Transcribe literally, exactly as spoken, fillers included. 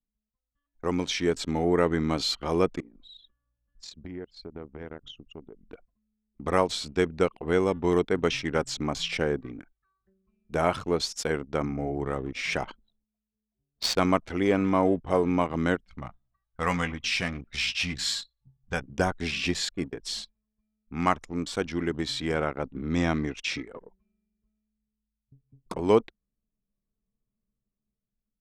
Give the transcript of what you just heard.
რომელშიაც მოურავი მას ღალატიანს, ცბიერსა და ვერაკს უწოდებდა. ბრალს დებდა ყველა ბოროტებაში, რაც მას ჩაედინა და ახლას წერდა მოურავი შაჰს. სამართლიანმა უფალმა ღმერთმა, რომელიც შენ გსჯის და დაგსჯის კიდეც, მართლმსაჯულების იარაღად მე ამირჩიაო. კლოდ